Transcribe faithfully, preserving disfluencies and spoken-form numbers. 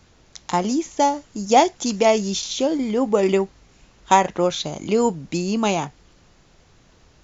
Алиса, я тебя еще люблю, хорошая, любимая.